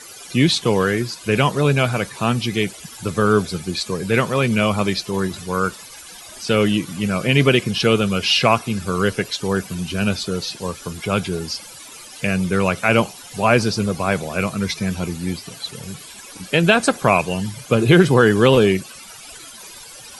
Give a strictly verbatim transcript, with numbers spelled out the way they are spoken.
few stories. They don't really know how to conjugate the verbs of these stories. They don't really know how these stories work. So, you you know, anybody can show them a shocking, horrific story from Genesis or from Judges, and they're like, I don't, why is this in the Bible? I don't understand how to use this, right? And that's a problem, but here's where he really